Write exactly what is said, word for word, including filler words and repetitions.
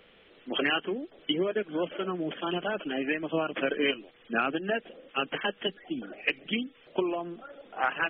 ምክንያቱ ይወደግ ወሰነው ውሳነታት ናይ ዘይ መስዋር ተርእየሉ ናብነት አንተ ሐተቲ ሕጊ ኩሎም